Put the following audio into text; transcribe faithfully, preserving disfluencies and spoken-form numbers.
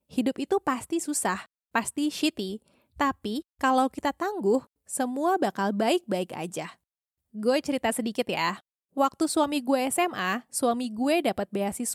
hidup itu pasti susah, pasti shitty, tapi kalau kita tangguh, semua bakal baik-baik aja. Gue cerita sedikit ya. Waktu suami gue S M A, suami gue dapat beasiswa